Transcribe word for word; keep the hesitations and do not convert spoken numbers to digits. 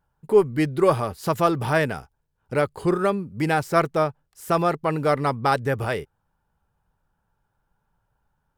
को विद्रोह सफल भएन र खुर्रम बिनासर्त समर्पण गर्न बाध्य भए।